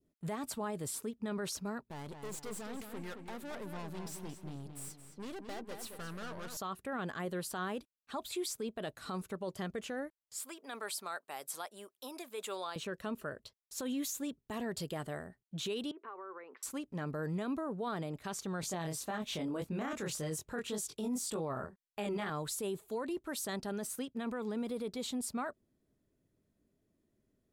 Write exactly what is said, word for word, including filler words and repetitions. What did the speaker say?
That's why the Sleep Number Smart Bed is designed for your ever-evolving sleep needs. Need a bed that's firmer or softer on either side? Helps you sleep at a comfortable temperature? Sleep Number Smart Beds let you individualize your comfort, so you sleep better together. J D Power ranks Sleep Number number one in customer satisfaction with mattresses purchased in-store. And now save forty percent on the Sleep Number limited edition Smart